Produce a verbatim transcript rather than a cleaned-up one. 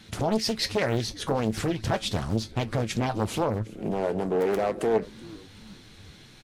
twenty-six carries, scoring three touchdowns. Head coach Matt LaFleur. Uh, number eight out there.